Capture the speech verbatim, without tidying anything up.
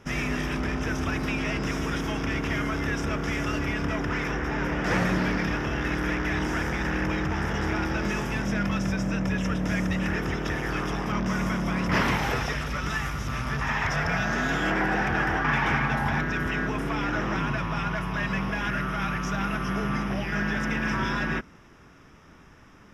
Just like me and you with a smoking camera disappear in the real world. Bigger than all these fake ass records. We both got the millions and my sister disrespected. If you just went to my word of advice, then you should just relax. Then do what you got to do. If that don't make it the fact, if you a fighter, rider, by the flame, ignite, crowd, excited, or you wanna just get high.